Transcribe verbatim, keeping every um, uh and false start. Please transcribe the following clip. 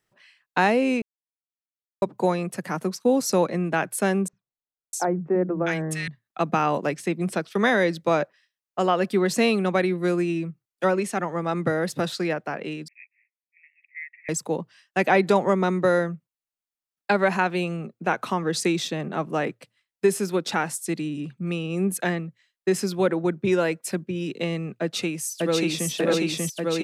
I up going to Catholic school, so in that sense, I did I did learn. about, like, saving sex for marriage, but a lot like you were saying, nobody really or at least I don't remember, especially at that age, high school. Like, I don't remember ever having that conversation of, like, this is what chastity means, and this is what it would be like to be in a chaste A chaste relationship, relationship,